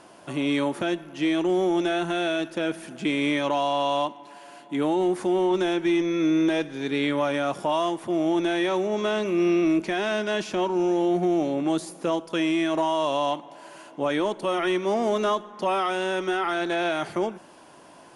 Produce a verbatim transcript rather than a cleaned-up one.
يفجرونها تفجيرا يوفون بالنذر ويخافون يوما كان شره مستطيرا ويطعمون الطعام على حب